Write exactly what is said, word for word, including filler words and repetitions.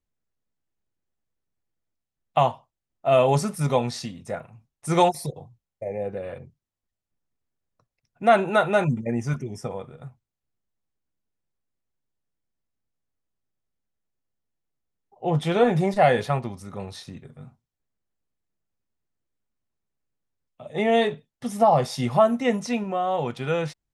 哦，呃，我是资工系这样，资工所。对对对，那那那你呢？你是读什么的？我觉得你听起来也像读资工系的，呃因为不知道欸喜欢电竞吗？我觉得。